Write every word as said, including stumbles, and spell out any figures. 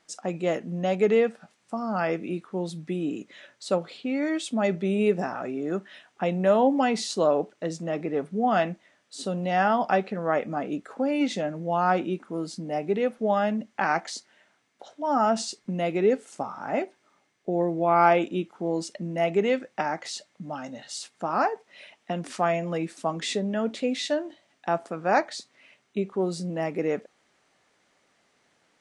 I get negative five equals b. So here's my b value. I know my slope is negative one, so now I can write my equation y equals negative one x plus negative five, or y equals negative x minus five. And finally, function notation, f of x equals negative